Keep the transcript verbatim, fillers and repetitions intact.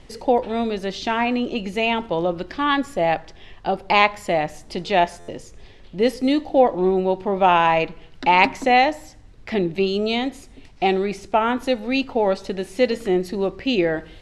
This courtroom is a shining example of the concept of access to justice. This new courtroom will provide access, convenience, and responsive recourse to the citizens who appear